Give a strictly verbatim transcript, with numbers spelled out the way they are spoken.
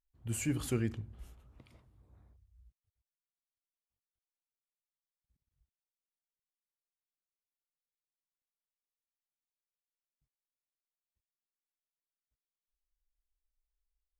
de suivre ce rythme.